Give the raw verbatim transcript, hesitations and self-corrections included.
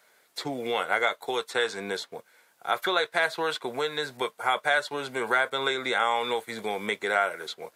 two one. I got Cortez in this one. I feel like Passwords could win this, but how Passwords been rapping lately, I don't know if he's going to make it out of this one.